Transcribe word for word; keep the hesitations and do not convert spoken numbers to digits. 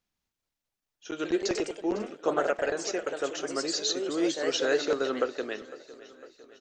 S'utilitza aquest punt com a referència perquè el submarí se situï i procedeixi al desembarcament.